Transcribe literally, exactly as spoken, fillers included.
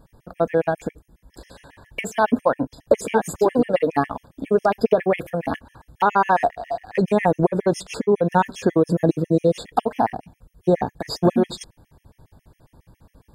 whether that's a, it's not important. It's not stimulating now. You would like to get away from that. Uh, again, whether it's true or not true is not even the issue. Okay. Yeah, whether it's